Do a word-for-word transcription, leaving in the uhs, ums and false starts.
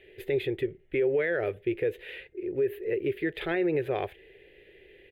distinction to be aware of, because with if your timing is off,